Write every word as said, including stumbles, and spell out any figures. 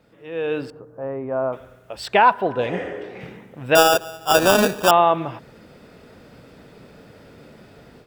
is a, uh, a scaffolding that I learned from